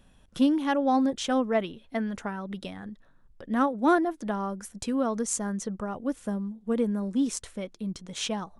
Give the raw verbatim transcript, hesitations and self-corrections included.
King had a walnut shell ready, and the trial began. But not one of the dogs the two eldest sons had brought with them would in the least fit into the shell.